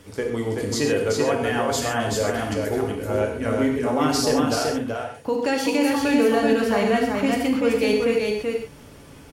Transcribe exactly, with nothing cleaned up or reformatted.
that we will consider, but right now Australians are coming forward. Uh, you know, we, in the last seven days. 국가 시계 선물 논란으로 사임한 크리스틴 폴게이트